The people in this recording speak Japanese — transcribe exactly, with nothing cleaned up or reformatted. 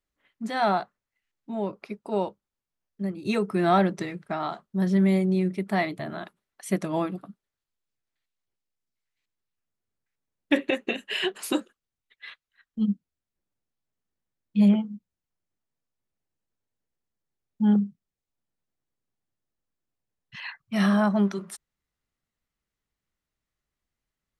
じゃあ、もう結構、何、意欲のあるというか、真面目に受けたいみたいな生徒が多いのかな。そう。うん。えーうん。いやー、ほんと、